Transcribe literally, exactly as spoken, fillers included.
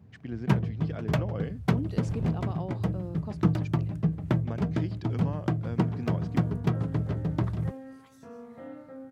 Spiele sind natürlich nicht alle neu. Und es gibt aber auch äh, kostenlose Spiele. Man kriegt immer, ähm, genau, es gibt